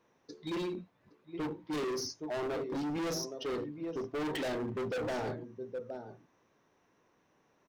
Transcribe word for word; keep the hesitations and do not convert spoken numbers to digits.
Lee took place on a previous trip to Portland with the band.